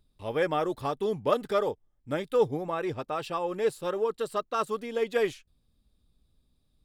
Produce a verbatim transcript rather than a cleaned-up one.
હવે મારું ખાતું બંધ કરો, નહીં તો હું મારી હતાશાઓને સર્વોચ્ચ સત્તા સુધી લઈ જઈશ.